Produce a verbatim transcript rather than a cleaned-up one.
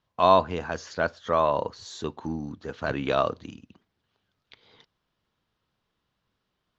آه حسرت را سکوت فریادی.